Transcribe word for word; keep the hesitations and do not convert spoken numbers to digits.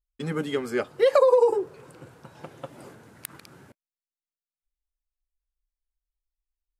Une ebadi gamzer. Youhou!